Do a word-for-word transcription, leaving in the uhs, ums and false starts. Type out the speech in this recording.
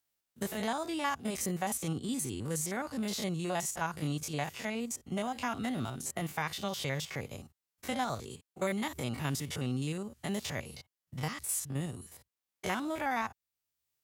The Fidelity app makes investing easy with zero-commission U S stock and E T F trades, no account minimums, and fractional shares trading. Fidelity, where nothing comes between you and the trade. That's smooth. Download our app